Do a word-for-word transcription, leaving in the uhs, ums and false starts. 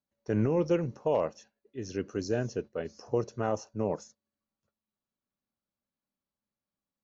The northern part is represented by Portsmouth North.